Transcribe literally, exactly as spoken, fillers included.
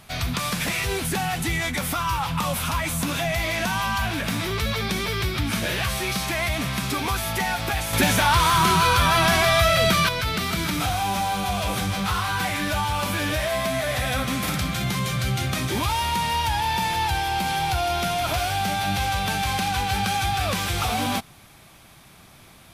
Hinter dir Gefahr auf heißen Rädern. Lass sie stehen, du musst der Beste sein. Oh, I love Limp. Oh, oh, oh.